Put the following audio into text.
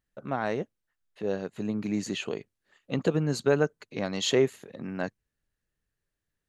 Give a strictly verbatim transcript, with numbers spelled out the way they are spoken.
معايا في في الإنجليزي شوية. أنت بالنسبة لك يعني شايف إنك